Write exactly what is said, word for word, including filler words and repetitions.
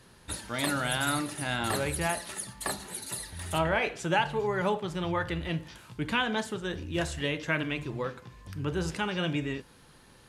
Spraying around town. You like that? All right, so that's what we're hoping is gonna work, and, and we kind of messed with it yesterday, trying to make it work, but this is kind of gonna be the